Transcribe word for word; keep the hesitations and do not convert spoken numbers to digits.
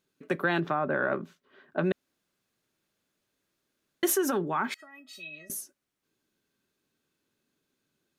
the grandfather of, of this is a wash drying cheese.